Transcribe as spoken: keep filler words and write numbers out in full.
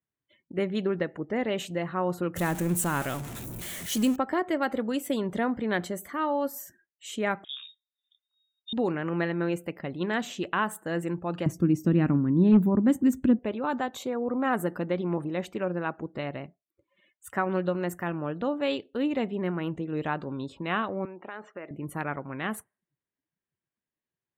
de vidul de putere și de haosul creat în țară. Și din păcate va trebui să intrăm prin acest haos și acum. Bună, numele meu este Călina și astăzi, în podcastul Istoria României, vorbesc despre perioada ce urmează căderii movileștilor de la putere. Scaunul domnesc al Moldovei îi revine mai întâi lui Radu Mihnea, un transfer din țara românească.